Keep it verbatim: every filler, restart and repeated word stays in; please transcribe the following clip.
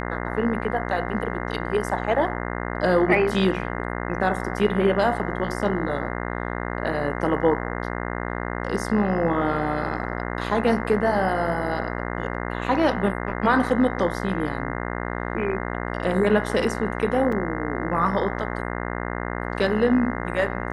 فيلم كده بتاع البنت اللي, بت... اللي هي ساحرة آه ايوه. وبتطير، بتعرف تطير هي بقى، فبتوصل آه طلبات. اسمه آه حاجة كده، حاجة بمعنى خدمة توصيل يعني. مم. آه هي لابسة اسود كده و- ومعاها قطة بتتكلم بجد.